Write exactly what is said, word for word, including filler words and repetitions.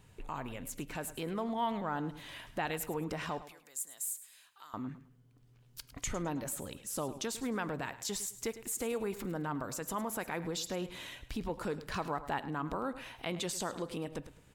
audience, because in the long run, that is going to help your business um, tremendously. So just remember that. Just stick, stay away from the numbers. It's almost like I wish they people could cover up that number and just start looking at the